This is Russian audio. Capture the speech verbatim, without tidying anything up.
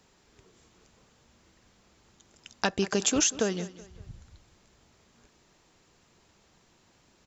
а пикачу что ли